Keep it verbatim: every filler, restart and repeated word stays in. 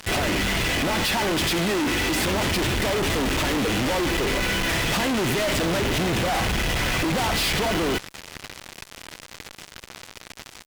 pain. My challenge to you is to not just go through pain, but grow through it. Pain is there to make you better. Without struggle,